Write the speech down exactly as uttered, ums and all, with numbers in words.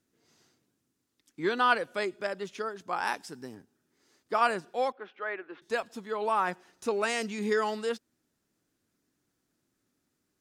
You're not at Faith Baptist Church by accident. God has orchestrated the steps of your life to land you here on this.